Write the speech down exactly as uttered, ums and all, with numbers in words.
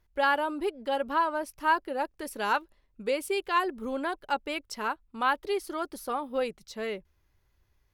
प्रारम्भिक गर्भावस्थाक रक्तस्राव बेसीकाल भ्रूणक अपेक्षा मातृ स्रोतसँ होइत छै।